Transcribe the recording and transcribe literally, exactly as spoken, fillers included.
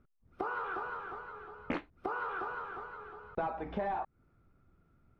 Stop the cap.